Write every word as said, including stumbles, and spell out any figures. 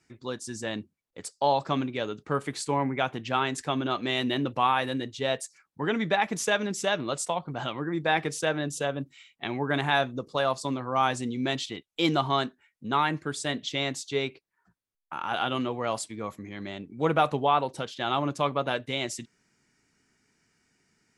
blitzes, and it's all coming together. The perfect storm. We got the Giants coming up, man. Then the bye, then the Jets. We're going to be back at seven and seven. Let's talk about it. We're going to be back at seven and seven, and we're going to have the playoffs on the horizon. You mentioned it, in the hunt, nine percent chance, Jake. I, I don't know where else we go from here, man. What about the Waddle touchdown? I want to talk about that dance. Did